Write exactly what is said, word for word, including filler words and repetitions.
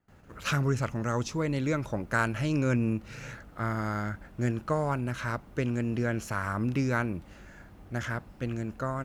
ทางบริษัทของเราช่วยในเรื่องของการให้เงินเงินก้อนนะครับเป็นเงินเดือนสามเดือนนะครับเป็นเงินก้อน